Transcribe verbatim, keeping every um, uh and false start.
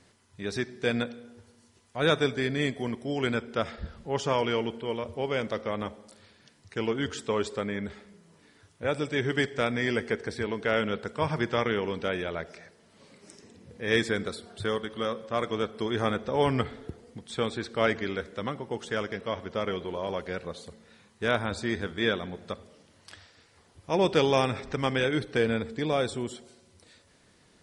Ja sitten ajateltiin niin, kun kuulin, että osa oli ollut tuolla oven takana kello yksitoista, niin ajateltiin hyvittää niille, ketkä siellä on käynyt, että kahvitarjoulun tämän jälkeen. Ei sentäs, se oli kyllä tarkoitettu ihan, että on, mutta se on siis kaikille. Tämän kokouksen jälkeen kahvitarjoulu tulla alakerrassa. Jäähän siihen vielä, mutta aloitellaan tämä meidän yhteinen tilaisuus.